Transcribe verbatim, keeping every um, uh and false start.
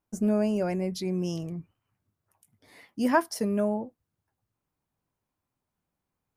does knowing your energy mean? You have to know